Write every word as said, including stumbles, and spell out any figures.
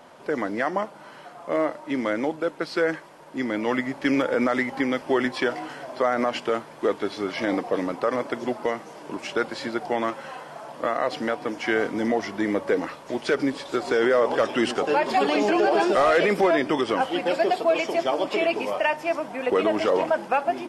Тема няма. А, има едно ДПС, има едно легитимна, една легитимна коалиция. Това е нашата, която е с решение на парламентарната група. Прочетете си закона. А, аз мятам, че не може да има тема. Отцепниците се явяват както искат. А, един по един, тук съм. Ако и другата коалиция получи регистрация в бюлетината, ще има два пъти